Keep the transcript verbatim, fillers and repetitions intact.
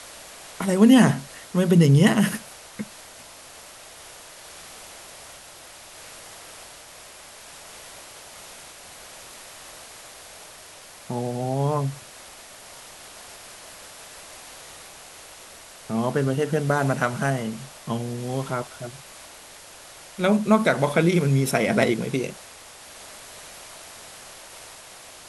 อะไรวะเนี่ยทำไมเป็นอย่างเงี้ยอ๋ออ๋อเป็นประเทศเพื่อนบ้านมาทำให้อ๋อครับครับแล้วนอกจากบรอกโคลี่มันมีใส่อะไรอีกไหมพี่